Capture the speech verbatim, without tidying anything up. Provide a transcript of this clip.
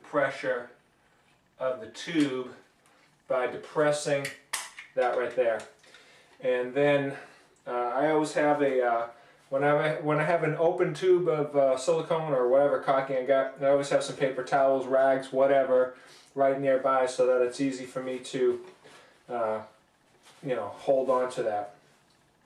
pressure of the tube by depressing that right there. And then uh, I always have a, uh, when, I, when I have an open tube of uh, silicone or whatever caulking I got, I always have some paper towels, rags, whatever, right nearby so that it's easy for me to, uh, you know, hold on to that.